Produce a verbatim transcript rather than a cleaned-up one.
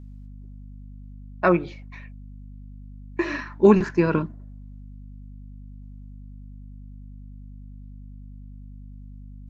قوي. قول اختيارات.